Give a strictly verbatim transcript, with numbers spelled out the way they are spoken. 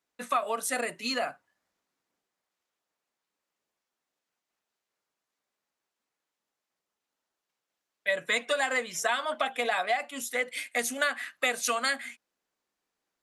el favor se retira. Perfecto, la revisamos para que la vea que usted es una persona